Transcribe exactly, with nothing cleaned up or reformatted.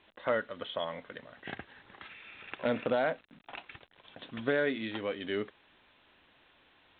part of the song, pretty much. And for that, it's very easy what you do.